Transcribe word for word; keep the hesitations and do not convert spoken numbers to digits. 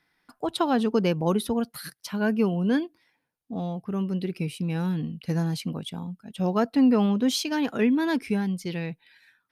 딱 꽂혀 가지고 내 머릿속으로 탁 자각이 오는 어 그런 분들이 계시면 대단하신 거죠. 그러니까 저 같은 경우도 시간이 얼마나 귀한지를